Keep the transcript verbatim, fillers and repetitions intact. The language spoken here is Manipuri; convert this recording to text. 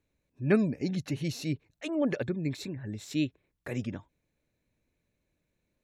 ꯅꯪꯅ ꯑꯩꯒꯤ ꯆꯍꯤꯁꯤ ꯑꯩꯉꯣꯟꯗ ꯑꯗꯨꯝ ꯅꯤꯡꯁꯤꯡꯍꯜꯂꯤꯁꯤ ꯀꯔꯤꯒꯤꯅꯣ?